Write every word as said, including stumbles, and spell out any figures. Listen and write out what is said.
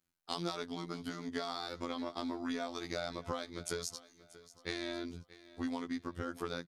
I'm not a gloom and doom guy, but I'm a, I'm a reality guy. I'm a pragmatist, and we want to be prepared for that